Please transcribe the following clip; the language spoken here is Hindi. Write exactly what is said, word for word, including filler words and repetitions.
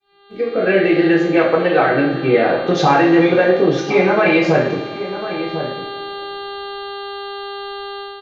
क्यों कर रहे डीजे? जैसे कि अपन ने गार्डन किया तो सारी जिम्मेदारी तो उसकी है ना भाई, ये सारी